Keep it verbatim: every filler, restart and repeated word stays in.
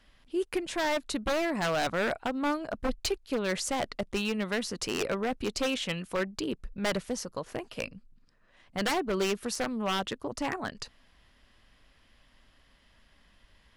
He contrived to bear, however, among a particular set at the university, a reputation for deep metaphysical thinking, and I believe for some logical talent.